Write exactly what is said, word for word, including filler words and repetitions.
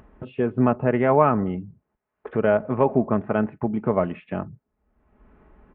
się z materiałami, które wokół konferencji publikowaliście?